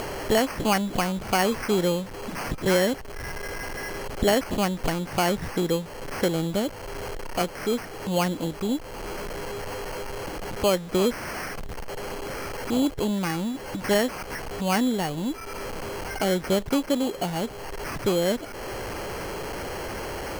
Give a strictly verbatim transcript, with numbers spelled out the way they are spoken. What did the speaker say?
plus one point five zero square plus one point five zero cylinder, x is one eighty. For this, keep in mind just one line, algebraically add square